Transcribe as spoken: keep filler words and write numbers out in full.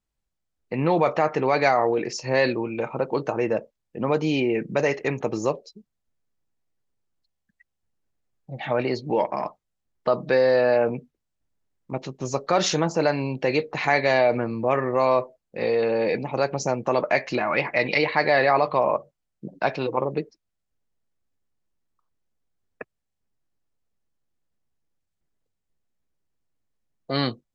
النوبة بتاعت الوجع والإسهال واللي حضرتك قلت عليه ده، النوبة دي بدأت إمتى بالظبط؟ من حوالي أسبوع، اه. طب آه، ما تتذكرش مثلا أنت جبت حاجة من بره؟ آه، ابن حضرتك مثلا طلب أكل أو أي يعني أي حاجة ليها علاقة بالأكل اللي بره البيت؟ امم